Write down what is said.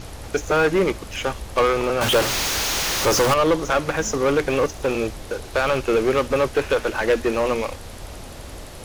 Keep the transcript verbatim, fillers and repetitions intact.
لسه ديني كنت شايف قرار ان انا هشارك. فسبحان الله ساعات بحس بقول لك ان نقطه ان فعلا تدابير ربنا بتفرق في الحاجات دي، ان هو انا